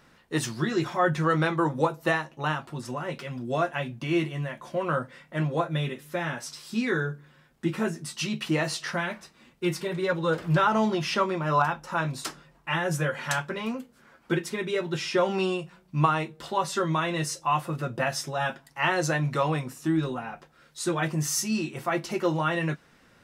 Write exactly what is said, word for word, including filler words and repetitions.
It's really hard to remember what that lap was like and what I did in that corner and what made it fast. Here, because it's G P S tracked, it's going to be able to not only show me my lap times as they're happening, but it's going to be able to show me my plus or minus off of the best lap as I'm going through the lap. So I can see if I take a line in a